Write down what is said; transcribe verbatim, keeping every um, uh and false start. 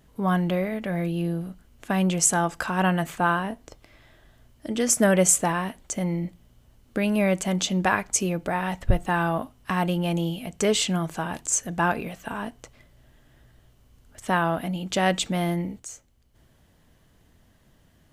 wandered or you find yourself caught on a thought, just notice that and bring your attention back to your breath without adding any additional thoughts about your thought, without any judgment.